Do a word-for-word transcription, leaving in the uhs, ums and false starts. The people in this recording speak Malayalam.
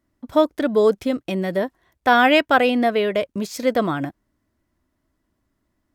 ഉപഭോക്തൃബോധ്യം എന്നത് താഴെപ്പറയുന്നവയുടെ മിശ്രിതമാണ്.